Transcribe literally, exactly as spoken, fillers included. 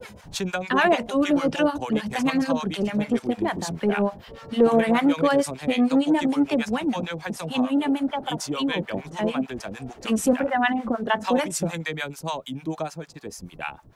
Sin A ver, tú los otros no estás ganando porque le metiste plata, pero lo orgánico es genuinamente bueno, es genuinamente atractivo, ¿sabes? Y siempre te van a encontrar por 사업이 eso. 진행되면서 인도가 설치됐습니다.